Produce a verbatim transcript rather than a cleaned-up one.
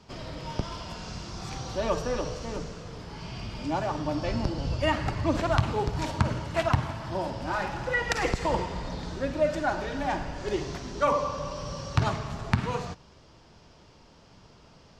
Stay lo, stay lo, stay lo. Kunyari akong bantayin mo. Kaya, go, kaba, go, go, go, kaba. Oh, nice. Dire-diretso. Dire-diretso na, dire na yan. Ready, go. Now, go.